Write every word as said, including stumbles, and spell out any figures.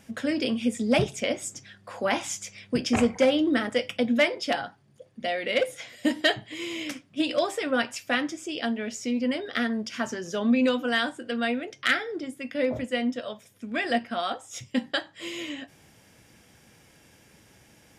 including his latest, Quest, which is a Dane Maddock adventure. There it is. He also writes fantasy under a pseudonym and has a zombie novel out at the moment, and is the co-presenter of Thrillercast.